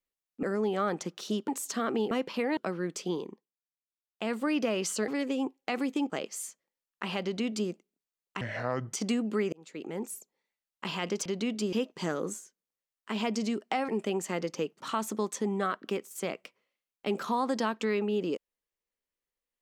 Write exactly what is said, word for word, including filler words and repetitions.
early on to keep. It's taught me, my parents, a routine. Every day, everything, everything place. I had to do de- I had to do breathing treatments. I had to, to do de- take pills. I had to do everything things had to take possible to not get sick and call the doctor immediately.